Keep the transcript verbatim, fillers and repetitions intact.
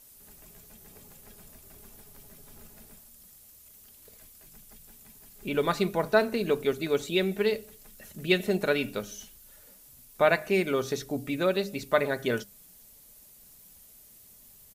Y lo más importante, y lo que os digo siempre, bien centraditos, para que los escupidores disparen aquí al suelo.